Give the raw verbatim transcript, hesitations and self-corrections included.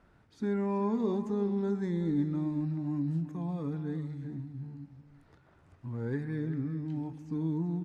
صراط الذين أنعمت عليهم غير المغضوب